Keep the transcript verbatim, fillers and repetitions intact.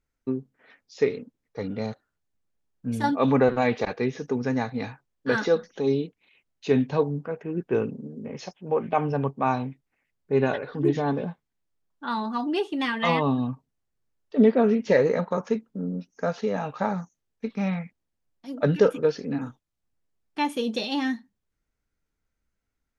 Ừ, xịn, cảnh đẹp. Ừm, Sơn ơ, mà đợt này chả thấy Sơn Tùng ra nhạc nhỉ? Đợt À. trước thấy truyền thông các thứ tưởng nại sắp mỗi năm ra một bài, bây giờ lại không thấy ra nữa. Ờ, hổng biết khi nào Ờ, ra. thế mấy ca sĩ trẻ thì em có thích, ừm, ca sĩ nào khác không? Thích nghe, Ừm, ấn ca tượng sĩ ca sĩ nào? Ca sĩ trẻ hả?